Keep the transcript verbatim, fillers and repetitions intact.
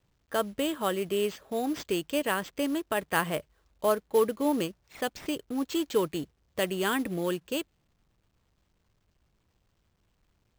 Kabbe holidays home stay के रास्ते में पड़ता है और कोडगू में सबसे ऊंची चोटी तडियांडमोल के